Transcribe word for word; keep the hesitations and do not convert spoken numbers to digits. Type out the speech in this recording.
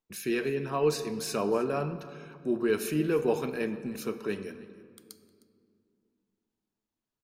Ferienhaus im Sauerland, wo wir viele Wochenenden verbringen.